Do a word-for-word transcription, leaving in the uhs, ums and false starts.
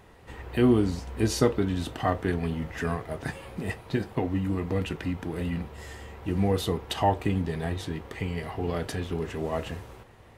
It was, it's something to just pop in when you're drunk, I think. Just over you with a bunch of people and you, you're more so talking than actually paying a whole lot of attention to what you're watching.